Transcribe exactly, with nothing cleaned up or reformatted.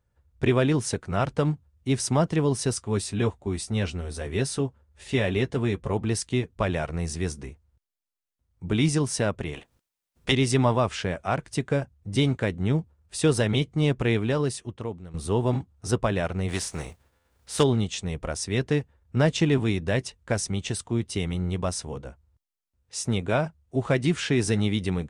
привалился к нартам и всматривался сквозь легкую снежную завесу в фиолетовые проблески полярной звезды. Близился апрель. Перезимовавшая Арктика день ко дню все заметнее проявлялась утробным зовом заполярной весны. Солнечные просветы начали выедать космическую темень небосвода. Снега, уходившие за невидимый